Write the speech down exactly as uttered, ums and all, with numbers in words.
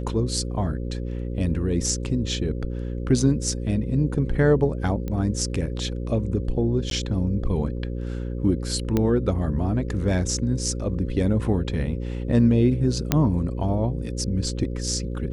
close art and race kinship, presents an incomparable outline sketch of the Polish tone poet, who explored the harmonic vastness of the pianoforte and made his own all its mystic secrets.